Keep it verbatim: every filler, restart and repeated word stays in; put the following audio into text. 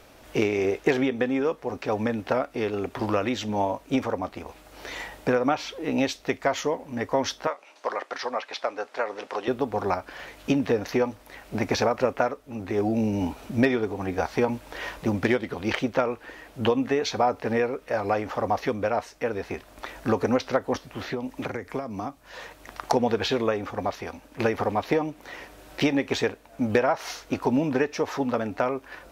eh, es bienvenido porque aumenta el pluralismo informativo. Pero además, en este caso, me consta, por las personas que están detrás del proyecto, por la intención de que se va a tratar de un medio de comunicación, de un periódico digital, donde se va a tener la información veraz, es decir, lo que nuestra Constitución reclama como debe ser la información. La información tiene que ser veraz y como un derecho fundamental